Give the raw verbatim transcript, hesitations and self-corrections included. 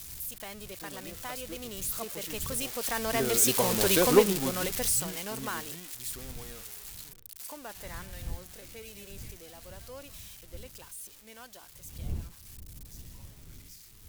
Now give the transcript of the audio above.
Stipendi dei parlamentari e dei ministri, perché così potranno rendersi conto di come vivono le persone normali. Combatteranno inoltre per i diritti dei lavoratori e delle classi meno agiate, spiegano.